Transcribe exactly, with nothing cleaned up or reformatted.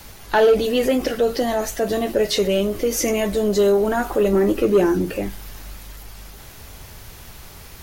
Alle divise introdotte nella stagione precedente se ne aggiunge una con le maniche bianche.